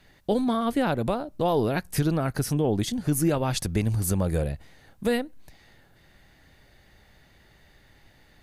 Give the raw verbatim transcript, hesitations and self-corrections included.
O mavi araba doğal olarak tırın arkasında olduğu için hızı yavaştı benim hızıma göre. Ve